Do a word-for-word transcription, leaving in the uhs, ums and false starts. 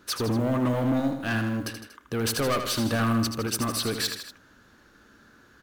So we're more normal, and there are still ups and downs, but it's not so extreme.